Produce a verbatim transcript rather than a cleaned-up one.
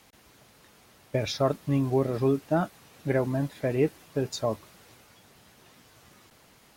Per sort ningú resulta greument ferit pel xoc.